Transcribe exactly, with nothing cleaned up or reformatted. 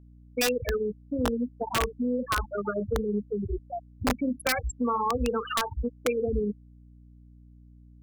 create a routine to help you have a regimen to use it. You can start small. You don't have to create any